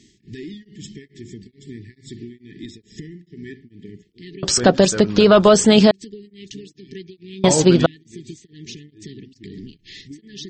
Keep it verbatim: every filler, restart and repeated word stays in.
Evropska perspektiva Bosne i Hercegovine je čvrsto opredjeljenje svih dvadeset sedam članica Evropske unije. Sa naše